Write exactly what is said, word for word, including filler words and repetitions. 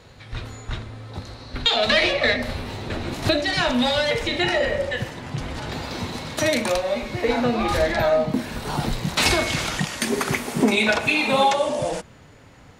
Oh, they're here. Good job, boys. You did it. There you go. They don't need our help. Need a eagle.